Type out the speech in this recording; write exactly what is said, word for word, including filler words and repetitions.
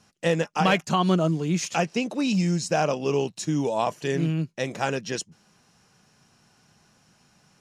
And Mike I, Tomlin unleashed. I think we use that a little too often mm. and kind of just